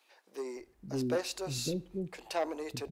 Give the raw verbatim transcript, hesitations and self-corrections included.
The asbestos contaminated